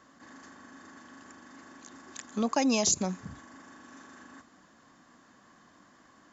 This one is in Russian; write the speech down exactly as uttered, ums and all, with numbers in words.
ну конечно